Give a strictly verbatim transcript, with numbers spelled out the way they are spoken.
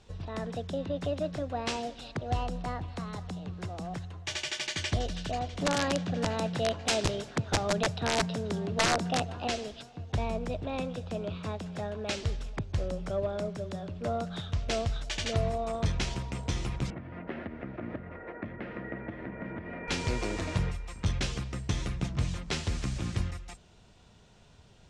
Time to give it, give it away, you end up having more. It's just like a magic penny, hold it tight and you won't get any. Bend it, mend it and you have so many, will go over the floor, floor, floor.